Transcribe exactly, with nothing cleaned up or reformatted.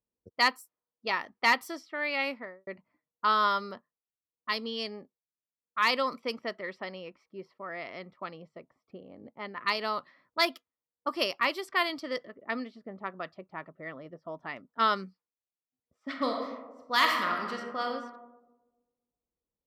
That's yeah, that's a story I heard. Um, I mean, I don't think that there's any excuse for it in twenty sixteen. And I don't like, okay, I just got into the, I'm just going to talk about TikTok apparently this whole time. Um, so Splash Mountain just closed.